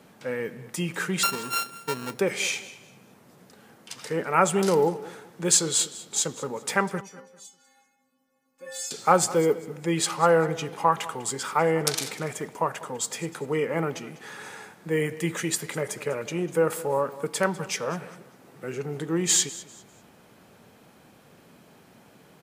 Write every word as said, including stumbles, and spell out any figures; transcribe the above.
uh, decreasing in the dish. Okay, and as we know, this is simply what temperature. As the, these higher energy particles, these high energy kinetic particles take away energy, they decrease the kinetic energy, therefore the temperature, measured in degrees C,